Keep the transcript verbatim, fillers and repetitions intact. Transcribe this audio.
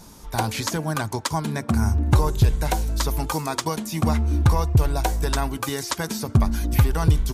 Time she said when I go come neck and go jetta. So from come my body wa call taller. Tell her we dey expect supper. If you don't need to